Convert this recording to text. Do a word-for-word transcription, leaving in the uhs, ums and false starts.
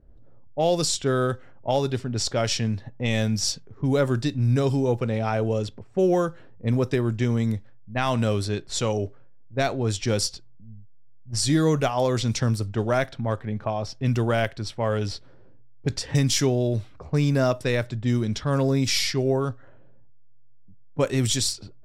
all the stir, all the different discussion, and whoever didn't know who OpenAI was before and what they were doing now knows it. So that was just zero dollars in terms of direct marketing costs, indirect as far as potential cleanup they have to do internally, sure. But it was just